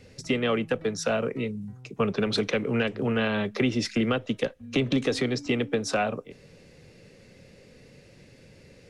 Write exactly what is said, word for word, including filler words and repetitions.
tiene ahorita pensar en que, bueno, tenemos el, una, una crisis climática? ¿Qué implicaciones tiene pensar